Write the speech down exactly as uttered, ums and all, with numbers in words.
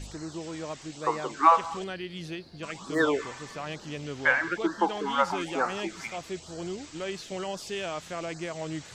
que le jour où il n'y aura plus de Bayern, qui retourne à l'Elysée directement. Quoi. Ça sert à rien qu'ils viennent me voir. Quoi qu'il en dise, il n'y a rien qui sera fait pour nous. Là, ils sont lancés à faire la guerre en Ukraine.